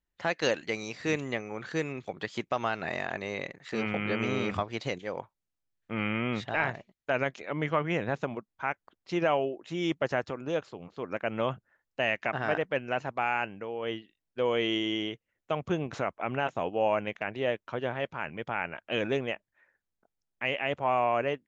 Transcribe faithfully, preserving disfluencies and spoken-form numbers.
ถ้าเกิดอย่างนี้ขึ้นอย่างงู้นขึ้นผมจะคิดประมาณไหนอ่ะอันนี้คือือผมจะมีความมคิดเห็นอยู่อืมใช่อ่ะแต่เรามีความคิดเห็นถ้าสมมติพรรคที่เราที่ประชาชนเลือกสูงสุดแล้วกันเนอะแต่กลับอ่ะฮะไม่ได้เป็นรัฐบาลโดยโดยต้องพึ่งสำหรับอำนาจสวในการที่จะเขาจะให้ผ่านไม่ผ่านอ่ะเออเรื่องเนี้ยไอไอพอได้